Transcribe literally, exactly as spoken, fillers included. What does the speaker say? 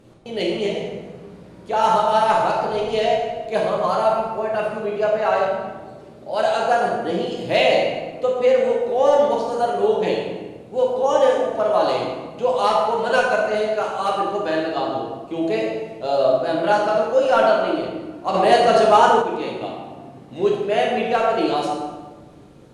नहीं है? क्या हमारा हक नहीं है कि हमारा भी पॉइंट ऑफ व्यू मीडिया पे आए? और अगर नहीं है तो फिर वो कौन मुख्तदर लोग हैं, वो कौन है ऊपर वाले जो आपको मना करते हैं कि आप इनको बैन लगा दो? क्योंकि इमरान का तो कोई आर्डर नहीं है। अब मैं तर्जमान हूँ पीटीआई का, मुझ मैं मीडिया में नहीं आ सकता।